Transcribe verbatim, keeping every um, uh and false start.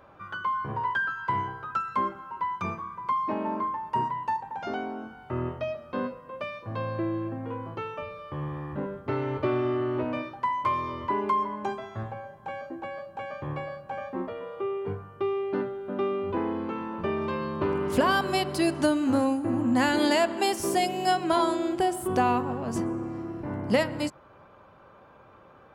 Fly me to the moon and let me sing among the stars. Let me